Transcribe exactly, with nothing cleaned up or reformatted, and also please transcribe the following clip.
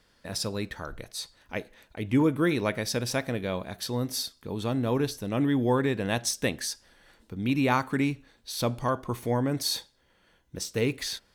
S L A targets. I, I do agree, like I said a second ago, excellence goes unnoticed and unrewarded, and that stinks. But mediocrity, subpar performance, mistakes,